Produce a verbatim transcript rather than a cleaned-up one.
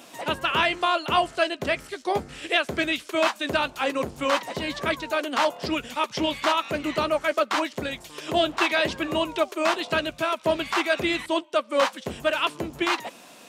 Hast du einmal auf deinen Text geguckt? Erst bin ich vierzehn, dann einundvierzig. Ich reiche deinen Hauptschulabschluss nach, wenn du da noch einmal durchblickst. Und Digga, ich bin unterwürdig. Deine Performance, Digga, die ist unterwürfig. Bei der Affenbeat